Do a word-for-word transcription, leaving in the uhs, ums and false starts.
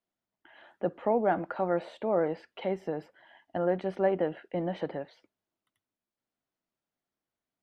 The program covers stories, cases, and legislative initiatives.